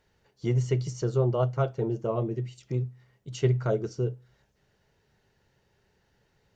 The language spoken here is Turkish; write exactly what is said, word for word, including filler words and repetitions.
yedi sekiz sezon daha tertemiz devam edip hiçbir içerik kaygısı